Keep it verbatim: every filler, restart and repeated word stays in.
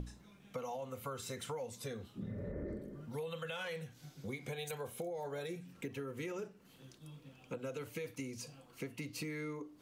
but all in the first six rolls, too. Roll number nine, wheat penny number four already. Get to reveal it. Another fifties. fifty-two.